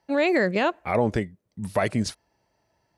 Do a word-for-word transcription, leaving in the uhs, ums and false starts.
Rager, yep. I don't think Vikings